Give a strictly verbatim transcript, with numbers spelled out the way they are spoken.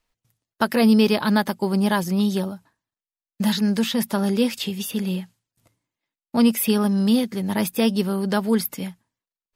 По крайней мере, она такого ни разу не ела. Даже на душе стало легче и веселее. Оникс ела медленно, растягивая удовольствие.